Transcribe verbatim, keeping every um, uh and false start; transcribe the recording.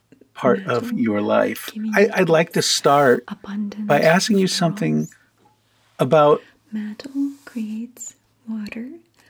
part of your life, I, I'd like to start by asking you something about... Metal creates water